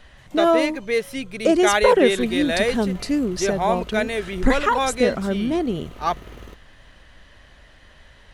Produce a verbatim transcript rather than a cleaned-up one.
No, it is better for you to come too, said Walter. Perhaps there are many